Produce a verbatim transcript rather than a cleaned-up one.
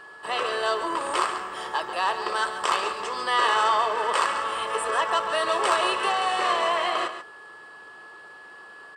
Hang low, I got my angel now. It's like I've been awakened.